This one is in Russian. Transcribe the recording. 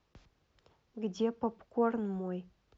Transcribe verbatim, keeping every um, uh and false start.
где попкорн мой